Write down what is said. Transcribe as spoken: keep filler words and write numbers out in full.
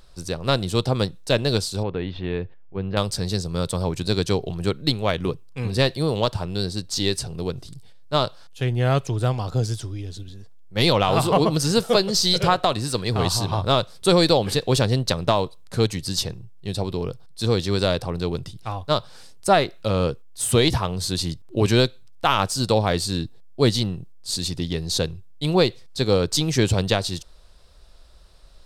是这样。那你说他们在那个时候的一些文章呈现什么样的状态，我觉得这个就我们就另外论、嗯、我们现在因为我们要谈论的是阶层的问题，那所以你要主张马克思主义的是不是？没有啦，我说我们只是分析它到底是怎么一回事嘛。那最后一段我们先我想先讲到科举之前，因为差不多了，之后有机会再来讨论这个问题。好，那在呃隋唐时期，我觉得大致都还是魏晋时期的延伸，因为这个经学传家其实